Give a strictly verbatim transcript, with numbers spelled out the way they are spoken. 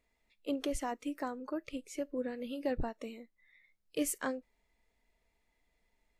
इनके साथी काम को ठीक से पूरा नहीं कर पाते हैं। इस अंक